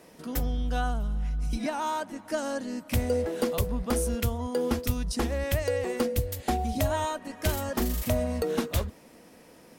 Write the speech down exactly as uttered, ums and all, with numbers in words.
कहूँगा याद करके अब बस रो तुझे याद करके अब